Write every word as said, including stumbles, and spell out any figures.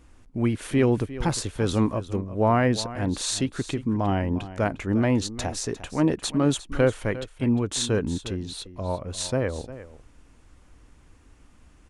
We feel the pacifism of the wise and secretive mind that remains tacit when its most perfect inward certainties are assailed.